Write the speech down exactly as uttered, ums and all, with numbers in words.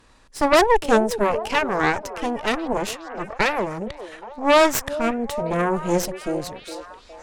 So when the kings were at Camelot, King Anguish of Ireland was come to know his accusers.